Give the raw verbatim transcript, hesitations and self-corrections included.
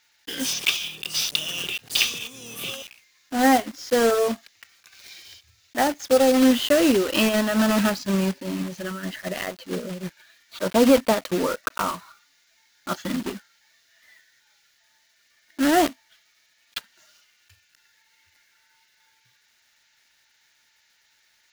Alright, so that's what I wanted to show you, and I'm going to have some new things that I'm going to try to add to it later. So if I get that to work, I'll, I'll send you. Alright.